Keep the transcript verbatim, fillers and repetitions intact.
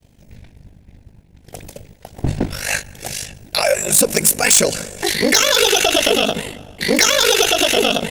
Uh, something special.